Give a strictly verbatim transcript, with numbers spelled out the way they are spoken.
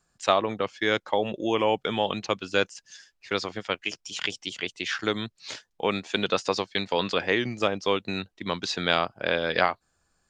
Zahlung dafür, kaum Urlaub, immer unterbesetzt. Ich finde das auf jeden Fall richtig, richtig, richtig schlimm und finde, dass das auf jeden Fall unsere Helden sein sollten, die mal ein bisschen mehr, äh, ja,